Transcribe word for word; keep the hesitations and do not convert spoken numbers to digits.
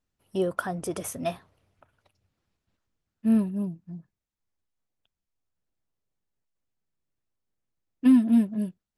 いう感じですね。うんうんうん。うんうんうん。